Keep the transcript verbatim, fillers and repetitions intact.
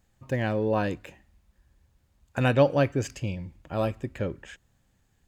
thing I like, and I don't like this team. I like the coach.